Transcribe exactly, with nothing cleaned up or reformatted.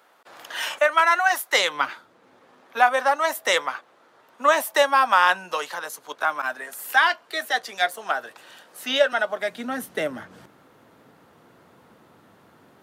Hermana, no es tema. La verdad no es tema. No esté mamando, hija de su puta madre. Sáquese a chingar su madre. Sí, hermana, porque aquí no es tema.